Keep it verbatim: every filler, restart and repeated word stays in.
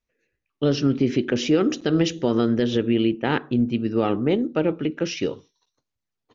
Les notificacions també es poden deshabilitar individualment per aplicació.